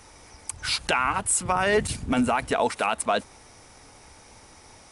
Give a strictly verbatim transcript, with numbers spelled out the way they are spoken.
Staatswald, man sagt ja auch Staatswald